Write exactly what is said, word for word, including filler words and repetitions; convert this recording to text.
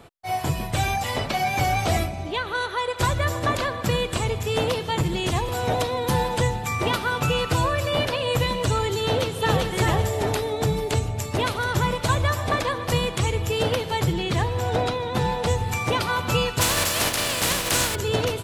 यहाँ हर कदम कदम पे धरती बदले रंग, यहाँ के बोले में रंगोली सात रंग। यहाँ हर कदम कदम पे धरती बदले रंग, यहाँ के बोले में रंगोली